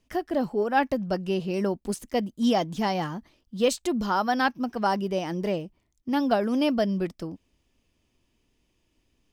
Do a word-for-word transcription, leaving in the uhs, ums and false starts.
ಲೇಖಕ್ರ ಹೋರಾಟದ್ ಬಗ್ಗೆ ಹೇಳೋ ಪುಸ್ತಕದ್ ಈ ಅಧ್ಯಾಯ ಎಷ್ಟ್ ಭಾವನಾತ್ಮಕ್ವಾಗಿದೆ ಅಂದ್ರೆ ನಂಗ್ ಅಳುನೇ ಬಂದ್ಬಿಡ್ತು.